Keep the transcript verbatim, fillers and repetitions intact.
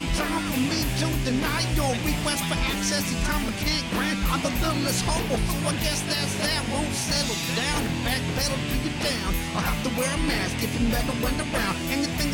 Time for me to deny your request for access. The time I can't grant. I'm the limitless hope, so I guess that's that. Won't settle down and backpedal to you down. I'll have to wear a mask if you're meddling around. Anything